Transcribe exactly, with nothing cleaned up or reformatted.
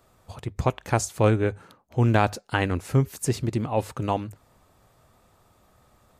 auch die Podcast-Folge hunderteinundfünfzig mit ihm aufgenommen.